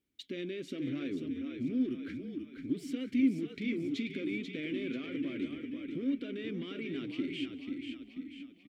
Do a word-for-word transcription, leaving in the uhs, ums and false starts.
તેને સંભળાયો. મૂર્ખ, ગુસ્સાથી મુઠ્ઠી ઊંચી કરી તેણે રાડ પાડી, હું તને મારી નાખીશ.